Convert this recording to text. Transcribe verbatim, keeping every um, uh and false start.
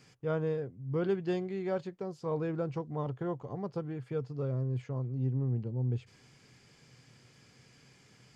Yani böyle bir dengeyi gerçekten sağlayabilen çok marka yok ama tabii fiyatı da yani şu an yirmi milyon on beş